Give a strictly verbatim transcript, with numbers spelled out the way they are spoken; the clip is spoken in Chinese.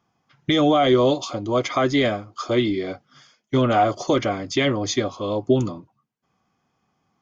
另外有很多插件可以用来扩展兼容性和功能。